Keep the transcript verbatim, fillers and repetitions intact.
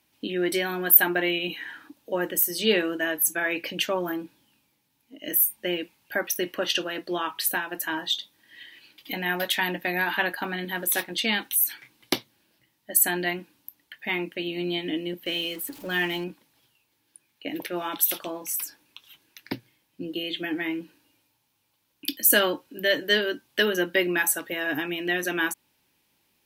you were dealing with somebody, or this is you, that's very controlling. It's, they purposely pushed away, blocked, sabotaged. And now they're trying to figure out how to come in and have a second chance. Ascending, preparing for union, a new phase, learning, getting through obstacles, engagement ring. So the, the, there was a big mess up here. I mean, there's a mess.